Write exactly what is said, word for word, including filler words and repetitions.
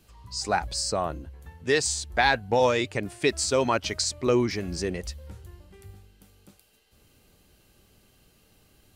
Slap son. This bad boy can fit so much explosions in it.